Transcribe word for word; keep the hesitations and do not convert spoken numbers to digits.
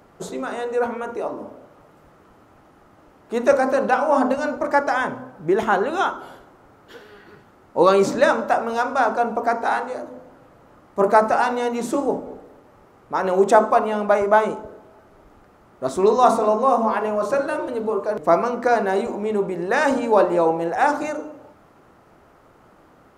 Muslimat yang dirahmati Allah, kita kata dakwah dengan perkataan, bilhal juga. Orang Islam tak menggambarkan perkataan dia, perkataan yang disuruh, makna ucapan yang baik-baik. Rasulullah sallallahu alaihi wasallam menyebutkan, faman kana yu'minu billahi wal yaumil akhir